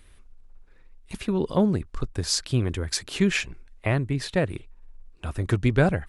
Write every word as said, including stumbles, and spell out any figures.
If you will only put this scheme into execution and be steady, nothing could be better.